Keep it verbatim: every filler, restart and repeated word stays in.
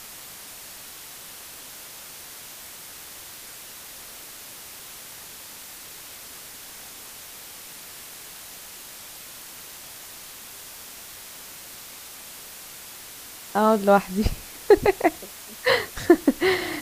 اقعد لوحدي.